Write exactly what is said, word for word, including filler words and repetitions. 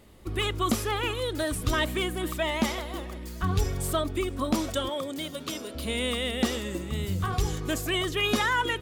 People say this life isn't fair. Oh. Some people don't even give a care. Oh. This is reality.